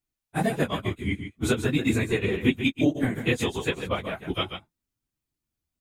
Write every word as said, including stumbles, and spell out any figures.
Avec la banque Q Q, vous obtenez des intérêts élevés et aucun frais sur vos services bancaires courants.